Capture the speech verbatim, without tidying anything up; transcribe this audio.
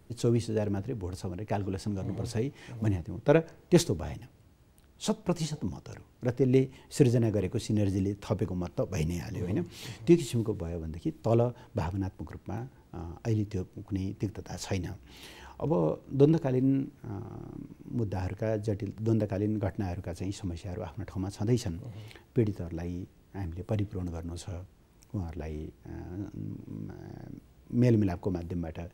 चौबिस हजार मात्रै भोट छ भनेर क्यालकुलेसन गर्नुपर्छ है भनेको थियौँ। तर त्यस्तो भएन, शत प्रतिशत मतहरू र त्यसले सृजना गरेको सिनर्जीले थपेको मत त भइ नै हाल्यो होइन। त्यो किसिमको भयो भनेदेखि तल भावनात्मक रूपमा अहिले त्यो कुनै तिक्तता छैन। अब द्वन्द्वकालीन मुद्दाहरूका जटिल द्वन्द्वकालीन घटनाहरूका चाहिँ समस्याहरू आफ्नो ठाउँमा छँदैछन्। पीडितहरूलाई हामीले परिपूर्ण गर्नु छ, उहाँहरूलाई मेलमिलापको माध्यमबाट